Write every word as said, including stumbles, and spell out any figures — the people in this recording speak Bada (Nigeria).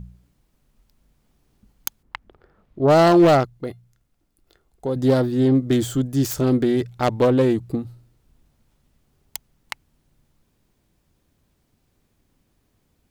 Wawakpe kodiavian besout disanbe aboleikum.